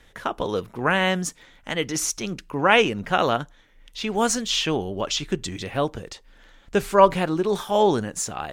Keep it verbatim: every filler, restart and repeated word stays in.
couple of grams, and a distinct grey in colour, she wasn't sure what she could do to help it. The frog had a little hole in its side,